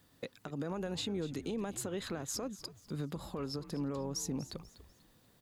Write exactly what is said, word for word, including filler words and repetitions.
הרבה מאוד אנשים יודעים מה צריך לעשות, ובכל זאת הם לא עושים אותו.